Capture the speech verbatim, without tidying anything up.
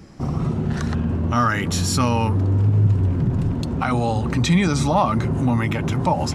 All right, so I will continue this vlog when we get to Falls.